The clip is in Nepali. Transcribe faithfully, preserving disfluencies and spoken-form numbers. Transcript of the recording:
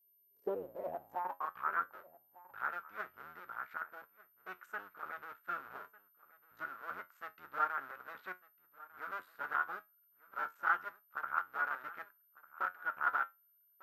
भारत भारतीय हिन्दी भाषाको एक्सन कमेडी फिल्म हो जुन रोहित शेट्टीद्वारा निर्देशित, युनुस सजामुत र साजिद फरहादद्वारा लिखित पटकथाबाट